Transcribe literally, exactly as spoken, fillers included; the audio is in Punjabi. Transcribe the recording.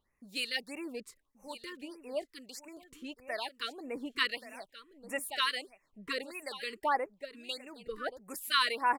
ਯੇਲਾਗਿਰੀ ਵਿੱਚ ਹੋਟਲ ਦੀ ਏਅਰ ਕੰਡੀਸ਼ਨਿੰਗ ਠੀਕ ਤਰ੍ਹਾਂ ਕੰਮ ਨਹੀਂ ਕਰ ਰਹੀ ਹੈ, ਜਿਸ ਕਾਰਨ ਗਰਮੀ ਲੱਗਣ ਕਾਰਨ ਮੈਨੂੰ ਬਹੁਤ ਗੁੱਸਾ ਆ ਰਿਹਾ ਹੈ।